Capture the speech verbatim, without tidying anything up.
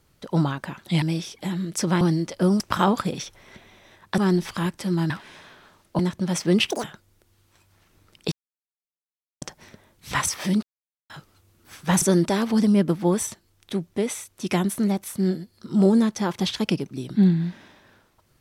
Omaka, ja. mich ähm, zu weinen. Und irgendwas brauche ich. Also man fragte man, Weihnachten, was wünscht du? Ich was wünscht du? Was? Und da wurde mir bewusst, du bist die ganzen letzten Monate auf der Strecke geblieben. Mhm.